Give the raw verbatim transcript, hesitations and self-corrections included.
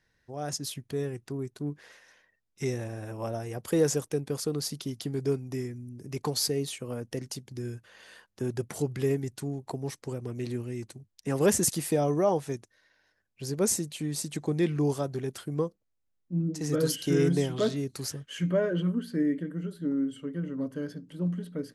ouais, c'est super et tout et tout. Et euh, voilà. Et après, il y a certaines personnes aussi qui, qui me donnent des, des conseils sur euh, tel type de, de, de problème et tout, comment je pourrais m'améliorer et tout. Et en vrai, c'est ce qui fait Aura, en fait. Je sais pas si tu, si tu connais l'aura de l'être humain. Tu sais, c'est tout Bah, ce qui est je, je suis pas, énergie et tout ça. je suis pas, j'avoue, c'est quelque chose que, sur lequel je vais m'intéresser de plus en plus